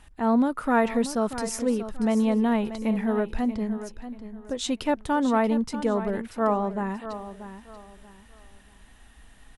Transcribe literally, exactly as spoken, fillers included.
Alma cried herself to sleep many a night in her repentance, but she kept on writing to Gilbert for all that.